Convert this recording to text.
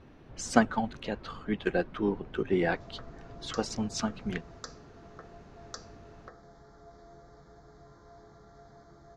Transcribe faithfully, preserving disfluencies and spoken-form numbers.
cinquante-quatre rue de la Tour d'Oléac, soixante-cinq mille